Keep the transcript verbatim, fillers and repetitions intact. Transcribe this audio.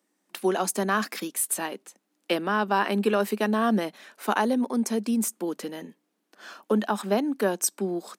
wohl aus der Nachkriegszeit. Emma war ein geläufiger Name, vor allem unter Dienstbotinnen. Und auch wenn Görts Buch